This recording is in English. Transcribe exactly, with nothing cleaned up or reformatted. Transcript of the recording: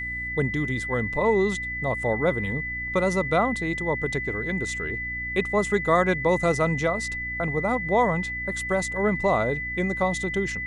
When duties were imposed, not for revenue, but as a bounty to a particular industry, it was regarded both as unjust and without warrant expressed or implied in the Constitution.